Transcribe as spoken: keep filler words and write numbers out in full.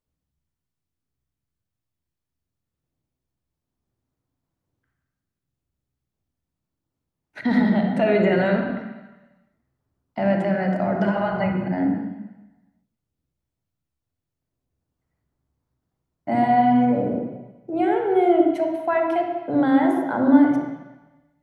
Tabii canım. Evet evet, orada hava da güzel. Ee, Yani çok fark etmez ama